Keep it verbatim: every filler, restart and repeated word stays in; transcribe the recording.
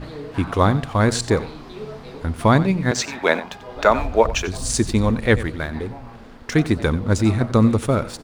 He climbed higher still, and finding as he went dumb watchers sitting on every landing, treated them as he had done the first.